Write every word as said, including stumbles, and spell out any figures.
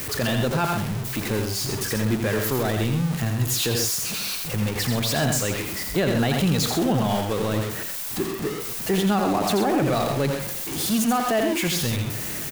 it's going to end up happening because it's going to be better for writing, and it's just, it makes more sense. Like, yeah, the Night King is cool and all, but like, th- th- there's not a lot to write about. Like, he's not that interesting.